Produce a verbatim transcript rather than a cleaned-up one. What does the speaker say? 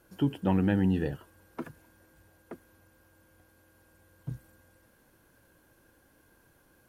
Toutes dans le même univers.